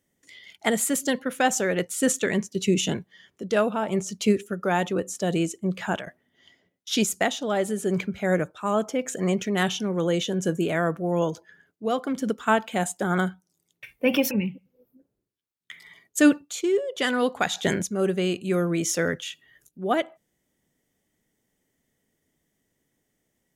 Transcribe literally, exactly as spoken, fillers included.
an assistant professor at its sister institution, the Doha Institute for Graduate Studies in Qatar. She specializes in comparative politics and international relations of the Arab world. Welcome to the podcast, Dana. Thank you so much. So two general questions motivate your research. What